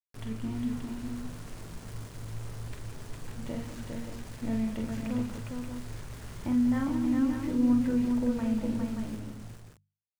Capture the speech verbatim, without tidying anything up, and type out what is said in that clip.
And now, now you want to record my